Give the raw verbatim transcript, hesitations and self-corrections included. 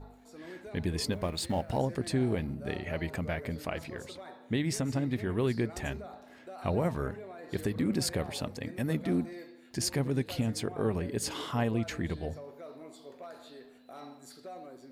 Maybe they snip out a small polyp or two and they have you come back in five years. Maybe sometimes if you're really good, ten. However, if they do discover something and they do discover the cancer early, it's highly treatable.